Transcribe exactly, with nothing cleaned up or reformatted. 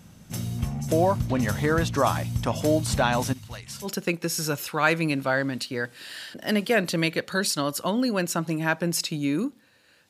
Or when your hair is dry, to hold styles in place. To think this is a thriving environment here. And again, to make it personal, it's only when something happens to you